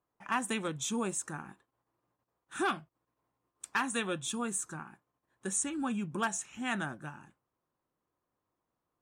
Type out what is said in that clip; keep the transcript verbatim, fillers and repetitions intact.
As they rejoice, God. Huh. As they rejoice, God. The same way you bless Hannah, God.